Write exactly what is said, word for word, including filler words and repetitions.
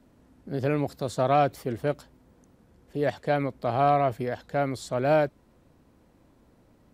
مثل المختصرات في الفقه، في أحكام الطهارة، في أحكام الصلاة.